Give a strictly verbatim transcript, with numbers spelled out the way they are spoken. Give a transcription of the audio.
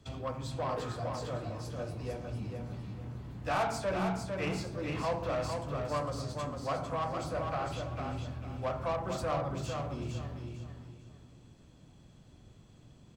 one who sponsors that study as the M E. That study basically helped us to inform us as to what proper setback should be, what proper settlement should be,